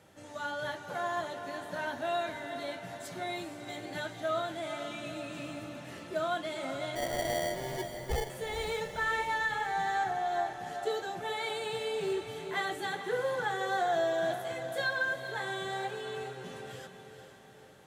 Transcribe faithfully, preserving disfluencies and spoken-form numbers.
While I cried, 'cause I heard it screaming out your name, your name. Set fire to the rain as I threw us into